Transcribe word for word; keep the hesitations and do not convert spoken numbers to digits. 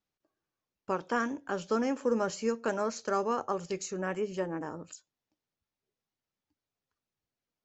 Per tant, es dóna informació que no es troba als diccionaris generals.